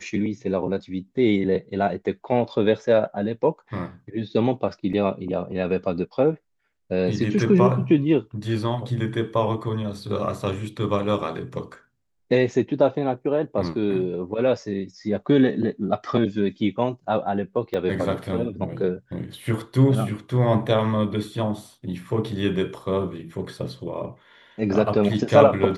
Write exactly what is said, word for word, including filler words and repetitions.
chez lui, c'est la relativité. Il, est- il a été controversé à, à l'époque, Ouais. justement parce qu'il y a, il y a- il y avait pas de preuves. Euh, Il c'est tout ce n'était que je peux pas, te dire. disons qu'il n'était pas reconnu à, ce- à sa juste valeur à l'époque. Et c'est tout à fait naturel parce Hum, hum. que, voilà, c'est, s'il y a que le- le- la preuve qui compte. À, à l'époque, il n'y avait pas de Exactement, preuve. Donc, oui. euh, Oui. Surtout, voilà, surtout en termes de science. Il faut qu'il y ait des preuves, il faut que ça soit euh, exactement. C'est ça applicable